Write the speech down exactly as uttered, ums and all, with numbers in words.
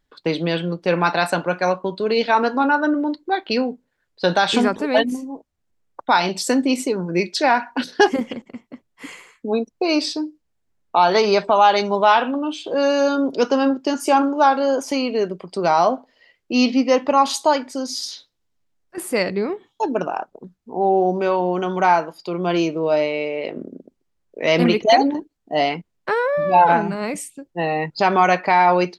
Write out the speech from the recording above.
porque tens mesmo de ter uma atração por aquela cultura e realmente não há nada no mundo como aquilo. Portanto, acho um Exatamente. plano, pá, interessantíssimo, digo-te já. Muito fixe. Olha, e a falar em mudar-nos, hum, eu também me tenciono mudar, eh, sair de Portugal e ir viver para os States. A sério? É verdade. O meu namorado, futuro marido, é, é É americano? americano, é. Ah, Já, nice. é, já mora cá há oito